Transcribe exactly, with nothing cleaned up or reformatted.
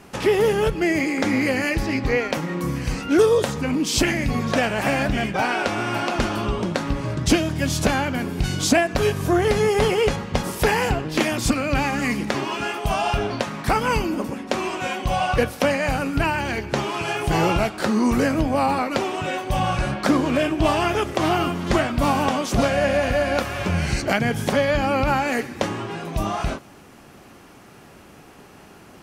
Killed me as he did. Loose them chains that had me bound. Took his time and set me free. Felt just like come on. It felt like felt like cooling water. Cooling water from Grandma's well. And it felt like